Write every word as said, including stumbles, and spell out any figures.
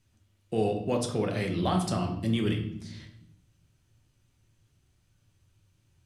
or what's called a lifetime annuity.